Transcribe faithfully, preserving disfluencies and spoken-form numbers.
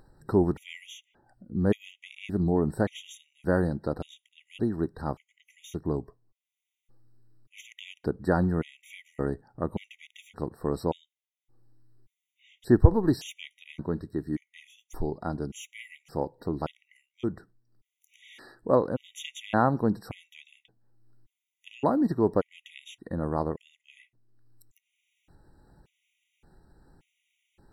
COVID virus may be even more infectious than the variant that has already wreaked havoc across the globe. That January and February are going to be difficult for us all. So you probably suspect that I'm going to give you a hopeful and inspiring thought to lighten your mood. Well, in that sense, I am going to try and do that. But allow me to go about my task in a rather odd way.